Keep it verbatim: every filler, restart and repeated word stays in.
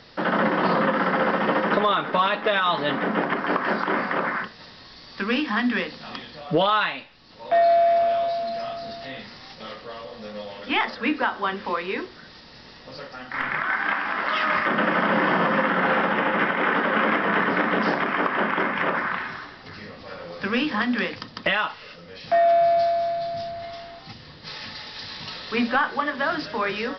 Come on, five thousand. three hundred. Why? Yes, we've got one for you. What's our time? three hundred. F. We've got one of those for you.